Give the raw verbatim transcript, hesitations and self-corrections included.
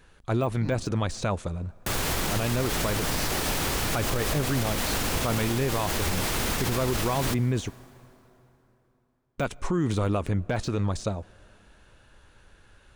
I love him better than myself, Ellen, and I know it's by this. I pray every night that I may live after him, because I would rather be miserable. That proves I love him better than myself.